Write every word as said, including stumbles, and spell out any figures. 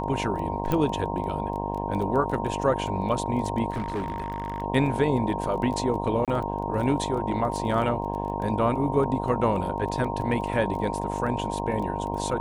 butchery and pillage had begun, and the work of destruction must needs be completed. In vain did Fabrizio Colonna, Ranuzio di Marziano, and Don Ugo di Cardona attempt to make head against the French and Spaniards with such